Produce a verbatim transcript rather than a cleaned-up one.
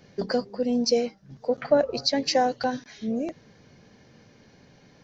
impinduka kuri njye kuko icyo nshaka ni